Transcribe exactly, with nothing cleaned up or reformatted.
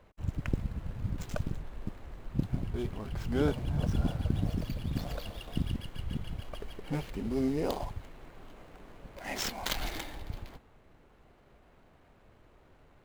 It looks good. Hefty blue yellow. Nice one.